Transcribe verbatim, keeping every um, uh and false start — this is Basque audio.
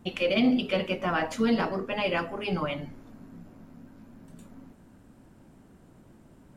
Nekeren ikerketa batzuen laburpena irakurri nuen.